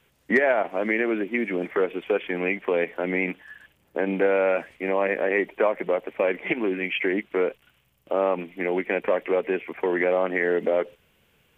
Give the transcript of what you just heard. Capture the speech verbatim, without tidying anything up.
Yeah, I mean, it was a huge win for us, especially in league play. I mean, and, uh, you know, I, I hate to talk about the five-game losing streak, but, um, you know, we kind of talked about this before we got on here about,